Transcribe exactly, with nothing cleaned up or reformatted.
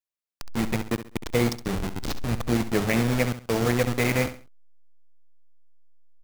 using this decay to include uranium thorium dating.